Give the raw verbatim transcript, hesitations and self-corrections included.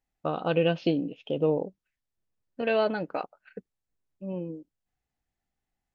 があるらしいんですけど、それはなんか、うん。